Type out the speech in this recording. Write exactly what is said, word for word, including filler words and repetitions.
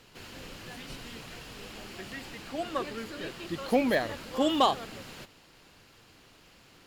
Das ist die Kummerbrücke. Die Kummer. Kummer.